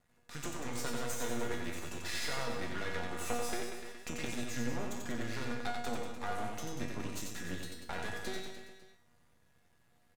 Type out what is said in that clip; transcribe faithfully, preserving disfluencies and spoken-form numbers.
Plutôt que l'on s'adresse à eux avec des photos de chats ou des blagues un peu forcées, toutes les études montrent que les jeunes attendent avant tout des politiques publiques adaptées